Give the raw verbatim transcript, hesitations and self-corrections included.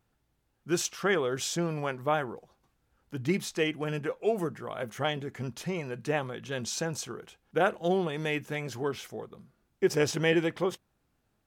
This trailer soon went viral. The deep state went into overdrive trying to contain the damage and censor it. That only made things worse for them. It's estimated that close